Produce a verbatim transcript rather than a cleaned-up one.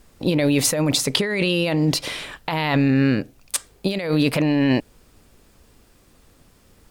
you know, you have so much security and, um, you know, you can